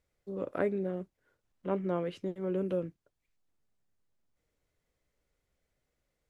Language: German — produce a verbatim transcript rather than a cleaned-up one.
So eigener Landname. Ich nehme London.